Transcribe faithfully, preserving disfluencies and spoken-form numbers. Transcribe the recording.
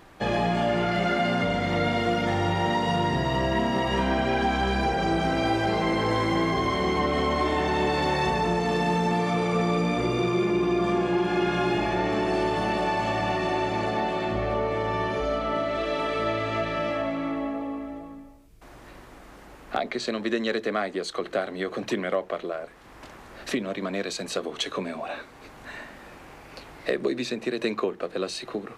Anche se non vi degnerete mai di ascoltarmi, io continuerò a parlare, fino a rimanere senza voce come ora. E voi vi sentirete in colpa, ve l'assicuro.